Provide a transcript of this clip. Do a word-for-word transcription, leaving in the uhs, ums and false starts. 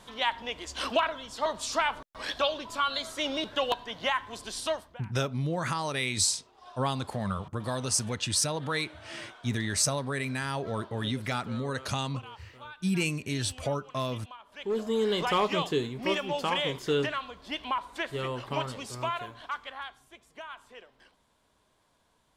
yak niggas. Why do these herbs travel? The only time they see me throw up the yak was the surf back. The more holidays around the corner, regardless of what you celebrate, either you're celebrating now or, or you've got more to come. Eating is part of. Who's the they talking like, yo, to? You supposed to be talking to. Then I'm gonna get my fifth. Yo, once we spot him, I could have six guys hit him.